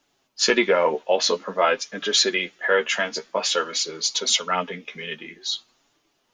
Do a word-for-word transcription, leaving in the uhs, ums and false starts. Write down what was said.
CityGo also provides intercity paratransit bus services to surrounding communities.